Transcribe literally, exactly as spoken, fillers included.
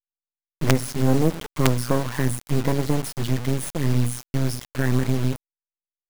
This unit also has intelligence duties and is used primarily